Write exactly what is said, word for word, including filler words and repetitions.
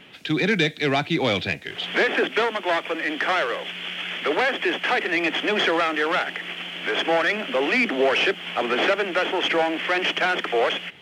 to interdict Iraqi oil tankers. This is Bill McLaughlin in Cairo. The West is tightening its noose around Iraq. This morning, the lead warship of the seven-vessel-strong French task force